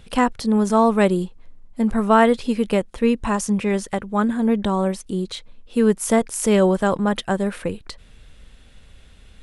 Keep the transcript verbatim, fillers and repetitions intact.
The captain was all ready, and provided he could get three passengers at one hundred dollars each, he would set sail without much other freight.